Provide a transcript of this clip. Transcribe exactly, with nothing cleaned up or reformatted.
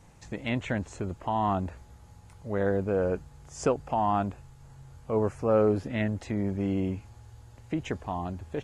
to the entrance to the pond, where the silt pond overflows into the feature pond, the fish